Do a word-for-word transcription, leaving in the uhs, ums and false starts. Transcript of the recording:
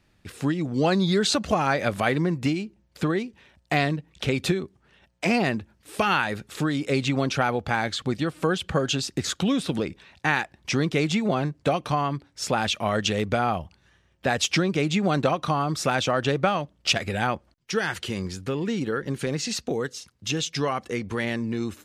Free one-year supply of vitamin D three and K two. And five free A G one travel packs with your first purchase exclusively at drinkag1.com slash RJBell. That's drinkag1.com slash RJBell. Check it out. DraftKings, the leader in fantasy sports, just dropped a brand new